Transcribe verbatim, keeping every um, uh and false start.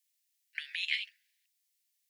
Normering.